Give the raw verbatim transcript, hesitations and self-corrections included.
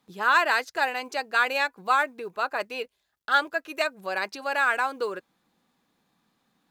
ह्या राजकारण्यांच्या गाडयांक वाट दिवपाखातीर आमकां कित्याक वरांचीं वरां आडावन दवर